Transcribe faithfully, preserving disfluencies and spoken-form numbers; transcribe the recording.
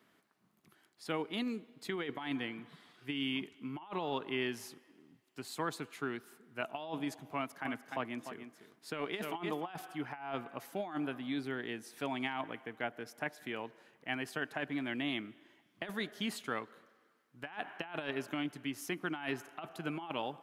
So in two-way binding, the model is the source of truth that all of these components kind of plug into. So if on the left you have a form that the user is filling out, like they've got this text field, and they start typing in their name, every keystroke, that data is going to be synchronized up to the model,